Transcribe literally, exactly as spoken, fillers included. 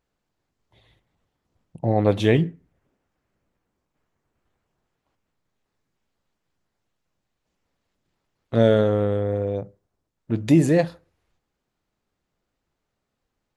En Algérie? Euh, le désert?